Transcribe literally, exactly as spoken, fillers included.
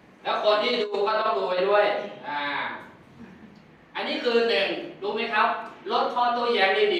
แล้วคนที่ดูก็ต้องดูไปด้วยอ่าอันนี้คือหนึ่งรู้ไหมครับรถทอตัวอย่างดี